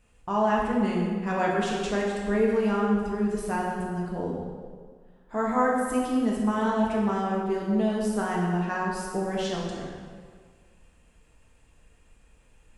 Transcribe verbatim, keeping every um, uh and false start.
All afternoon, however, she trudged bravely on through the silence and the cold, her heart sinking as mile after mile revealed no sign of a house or a shelter.